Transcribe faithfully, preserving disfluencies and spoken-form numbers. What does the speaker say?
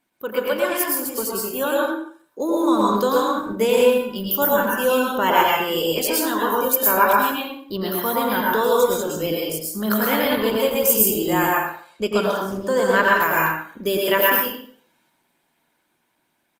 porque ponemos a su disposición un montón de información para que esos negocios trabajen y mejoren a todos los niveles. Mejoren el nivel de visibilidad, de conocimiento de marca, de tráfico,